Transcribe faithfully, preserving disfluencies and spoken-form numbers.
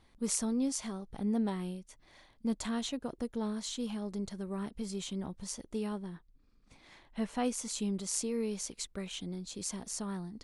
With Sonia's help and the maid's, Natasha got the glass she held into the right position opposite the other. Her face assumed a serious expression and she sat silent,